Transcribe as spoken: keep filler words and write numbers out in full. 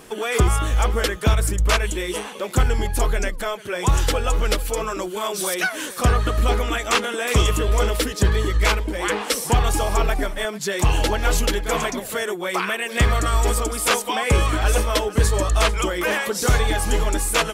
ways. I pray to God I see better days. Don't come to me talking that gunplay. Pull up in the phone on the one way. Call up the plug, I'm like underlay. If you want a feature, then you gotta pay. Ballin' so hard like I'm M J. When I shoot the gun, make them fade away. Made a name on our own, so we self-made. I left my old bitch for an upgrade. For dirty ass me gonna celebrate.